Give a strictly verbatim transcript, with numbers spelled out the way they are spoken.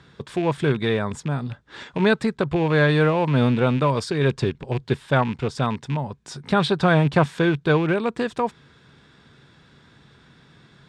Och två flugor i en smäll. Om jag tittar på vad jag gör av med under en dag så är det typ åttiofem procent mat. Kanske tar jag en kaffe ute och relativt ofta